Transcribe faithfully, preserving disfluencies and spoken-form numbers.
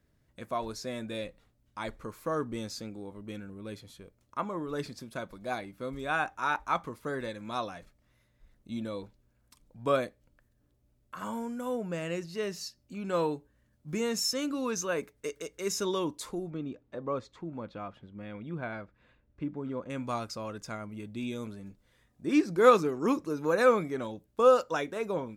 if I was saying that I prefer being single over being in a relationship. I'm a relationship type of guy, you feel me? I, I, I prefer that in my life, you know. But I don't know, man. It's just, you know, being single is like, it, it's a little too many, bro, it's too much options, man. When you have people in your inbox all the time, in your D Ms, and these girls are ruthless, but they don't get no fuck. Like, they gonna